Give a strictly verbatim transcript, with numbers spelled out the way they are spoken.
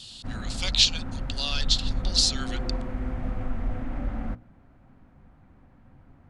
Your affectionate, obliged, humble servant,